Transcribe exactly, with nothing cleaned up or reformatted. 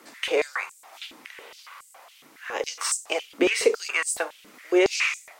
caring. Uh, it's, it basically is to wish